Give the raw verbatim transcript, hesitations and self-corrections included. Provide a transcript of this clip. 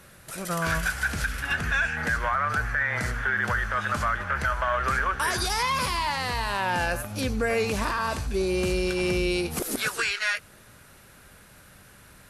Hold on. Yeah, well, I don't understand, sweetie, what you talking about. You talking about Luli Hootie? Oh, yes! I'm very happy. You win it.